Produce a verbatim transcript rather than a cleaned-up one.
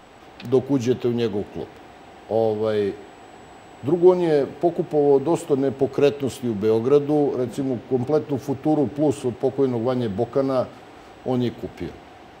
dok uđete u njegov klub. Drugo, on je pokupovao dosta nepokretnosti u Beogradu. Recimo, kompletnu Futuru Plus od pokojnog Vanje Bokana on je kupio.